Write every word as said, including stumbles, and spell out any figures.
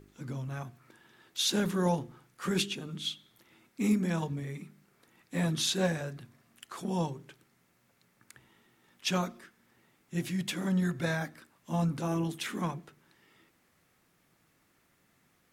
ago now, several Christians emailed me and said, quote, Chuck, if you turn your back on Donald Trump,